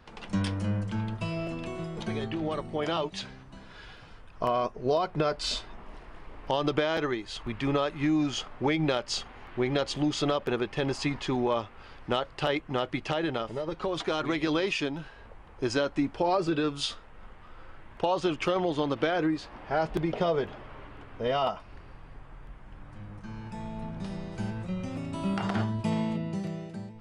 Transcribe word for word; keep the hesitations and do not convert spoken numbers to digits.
One thing I do want to point out, uh, lock nuts on the batteries. We do not use wing nuts. Wing nuts loosen up and have a tendency to uh, not tight, not be tight enough. Another Coast Guard regulation is that the positives, positive terminals on the batteries have to be covered. They are.